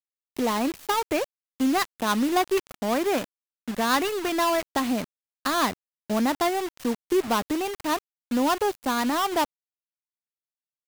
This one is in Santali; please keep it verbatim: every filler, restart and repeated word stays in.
ᱠᱞᱟᱭᱮᱱᱴ ᱥᱟᱶᱛᱮ ᱤᱧᱟᱹᱜ ᱠᱟᱹᱢᱤ ᱞᱟᱹᱜᱤᱫ ᱦᱚᱭ ᱨᱮ ᱜᱟᱲᱤᱧ ᱵᱮᱱᱟᱣᱮᱫ ᱛᱟᱦᱮᱸᱫ ᱟᱨ ᱚᱱᱟ ᱛᱟᱭᱚᱢ ᱪᱩᱠᱛᱤ ᱵᱟᱹᱛᱤᱞ ᱮᱱ ᱠᱷᱟᱱ ᱱᱚᱶᱟ ᱫᱚ ᱥᱟᱱᱟᱢ